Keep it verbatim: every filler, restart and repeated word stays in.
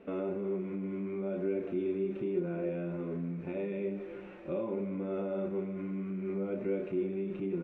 Ahum Vajrakili Kilayahum Hey Om Ahum Vajrakili Kilayahum